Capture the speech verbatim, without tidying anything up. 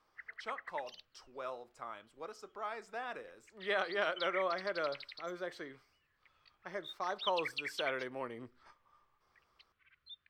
Chuck called twelve times. What a surprise that is. Yeah, yeah. No, no, I had a, I was actually, I had five calls this Saturday morning.